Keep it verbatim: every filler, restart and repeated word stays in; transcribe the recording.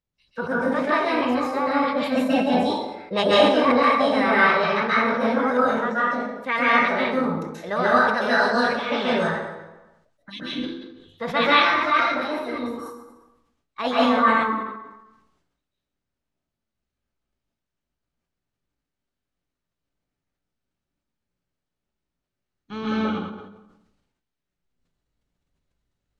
فكنت فاكرة إن الناس كلها في السكة دي، لقيتها لأ إيه ده يعني أنا بكلمك هو المرات فعلًا عجبتهم، اللي هو كده أدوارك حلوة. ففعلًا فعلًا باحس إن أيوه. إمم.